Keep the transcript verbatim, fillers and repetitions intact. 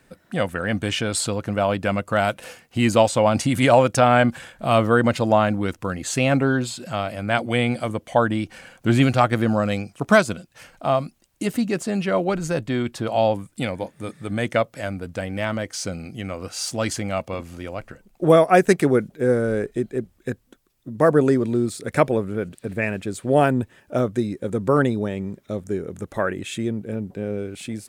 you know, very ambitious Silicon Valley Democrat. He's also on T V all the time, uh, very much aligned with Bernie Sanders uh, and that wing of the party. There's even talk of him running for president. Um, if he gets in, Joe, what does that do to all of, you know, the, the, the makeup and the dynamics and, you know, the slicing up of the electorate? Well, I think it would uh, it, it, it Barbara Lee would lose a couple of advantages. One, of the of the Bernie wing of the of the party. She and, and uh, she's